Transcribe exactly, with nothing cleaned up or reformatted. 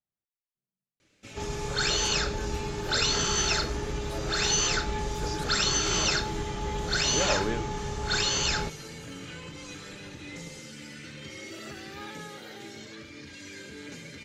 Yeah, we